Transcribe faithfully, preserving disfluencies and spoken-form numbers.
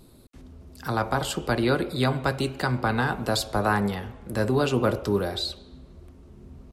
A la part superior hi ha un petit campanar d'espadanya, de dues obertures.